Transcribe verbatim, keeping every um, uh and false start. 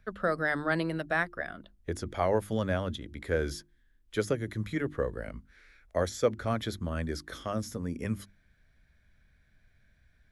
program running in the background. It's a powerful analogy because, just like a computer program, our subconscious mind is constantly influenced